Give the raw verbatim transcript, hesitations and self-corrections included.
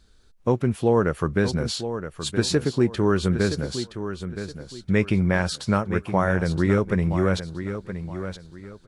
Open Florida for Business, Florida for specifically business. tourism specifically business, tourism business, making masks not required and reopening U S